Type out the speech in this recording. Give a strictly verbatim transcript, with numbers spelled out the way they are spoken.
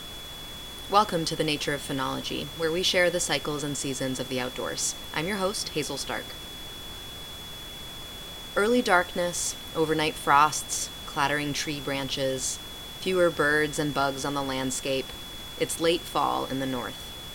Welcome to the Nature of Phenology, where we share the cycles and seasons of the outdoors. I'm your host, Hazel Stark. Early darkness, overnight frosts, clattering tree branches, fewer birds and bugs on the landscape. It's late fall in the north.